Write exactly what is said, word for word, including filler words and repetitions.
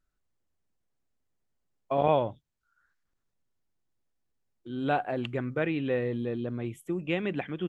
اه لا، الجمبري ل... ل... لما يستوي جامد لحمته